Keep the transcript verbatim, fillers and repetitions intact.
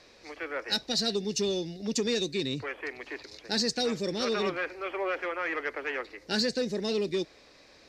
Muchas gracias. Has pasado mucho mucho miedo, Kini. Pues sí, muchísimo. Sí. ¿Has estado no, informado? No, de lo... de, no se lo deseo a nadie lo que pasé yo aquí. ¿Has estado informado de lo que